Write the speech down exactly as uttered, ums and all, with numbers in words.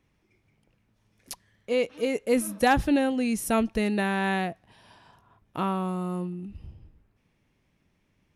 it, it it's definitely something that um